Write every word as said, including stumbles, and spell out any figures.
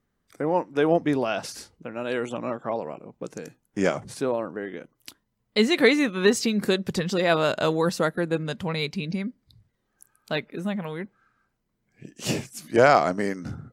They won't. They won't be last. They're not Arizona or Colorado, but they yeah still aren't very good. Is it crazy that this team could potentially have a, a worse record than the twenty eighteen team? Like, isn't that kind of weird? Yeah, I mean,